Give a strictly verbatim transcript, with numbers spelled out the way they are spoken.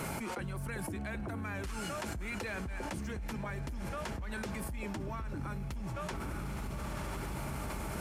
You and your friends, they enter my room. Need them, man, straight to my two. When you're looking for me, one and two.